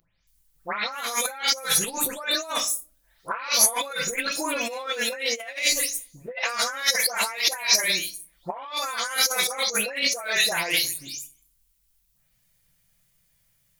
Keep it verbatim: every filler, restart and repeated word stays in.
वहाँ हमरा पर झूठ बोलो आप हमर बिल्कुल मन नहीं है जे अहाँ के सहायता करी हम अहाँ से गप नहीं करे चाहै छी।